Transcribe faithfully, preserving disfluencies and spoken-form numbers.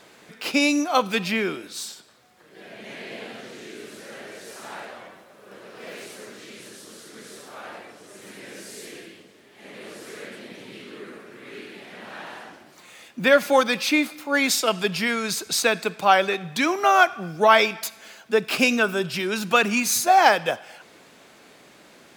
King of the Jews. The king of the Jews led his disciple, but the place where Jesus was crucified was near the city, and it was written in Hebrew, Greek, and Latin. Therefore the chief priests of the Jews said to Pilate, "Do not write the King of the Jews," but he said,